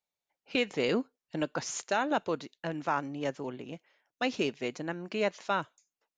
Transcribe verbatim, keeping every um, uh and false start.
Heddiw, yn ogystal â bod yn fan i addoli, mae hefyd yn amgueddfa.